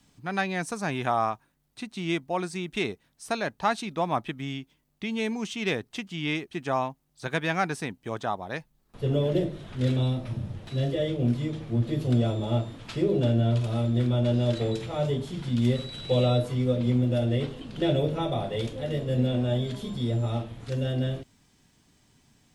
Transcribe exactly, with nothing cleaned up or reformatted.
နှစ်နိုင်ငံဆက်ဆံရေးဟာချစ်ကြည်ရေး policy အဖြစ်ဆက်လက်ထားရှိသွားမှာဖြစ်ပြီးတည်ငြိမ်မှုရှိတဲ့ချစ်ကြည်ရေးဖြစ်ကြောင်းစကားပြန်ကတဆင့်ပြောကြပါတယ်ကျွန်တော်နဲ့မြန်မာနိုင်ငံရေးဝန်ကြီးကိုတွေ့ဆုံရမှာဒီဦးနာနာဟာမြန်မာနိုင်ငံပေါ်ထားတဲ့ချစ်ကြည်ရေး policy ကိုအရင်မှန်တယ်နဲ့နှလုံးထားပါတယ်အဲ့ဒီနာနာရေးချစ်ကြည်ရေးဟာနာနာ